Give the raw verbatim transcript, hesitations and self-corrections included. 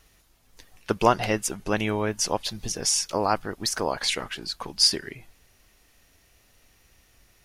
The blunt heads of blenioids often possess elaborate whisker-like structures called cirri.